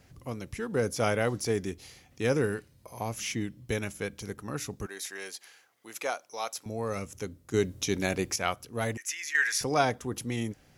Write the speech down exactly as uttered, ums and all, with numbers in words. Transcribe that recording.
On the purebred side, I would say the, the other offshoot benefit to the commercial producer is we've got lots more of the good genetics out there, right? It's easier to select, which means